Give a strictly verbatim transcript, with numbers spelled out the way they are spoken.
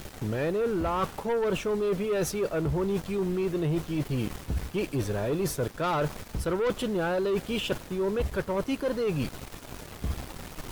मैंने लाखों वर्षों में भी ऐसी अनहोनी की उम्मीद नहीं की थी कि इजरायली सरकार सर्वोच्च न्यायालय की शक्तियों में कटौती कर देगी।